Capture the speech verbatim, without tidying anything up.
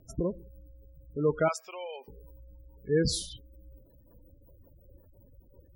El ocastro es